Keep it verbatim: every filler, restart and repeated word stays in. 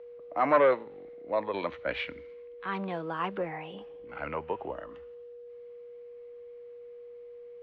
I'm on a want a little information. I'm no library. I'm no bookworm.